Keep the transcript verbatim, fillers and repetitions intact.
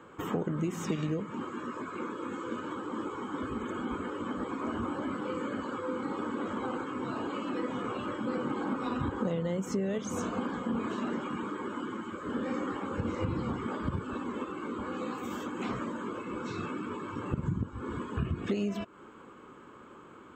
for this video. Very nice viewers. Please